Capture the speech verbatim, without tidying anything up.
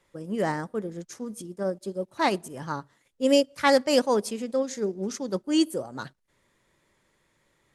文员或者是初级的这个会计哈，因为它的背后其实都是无数的规则嘛。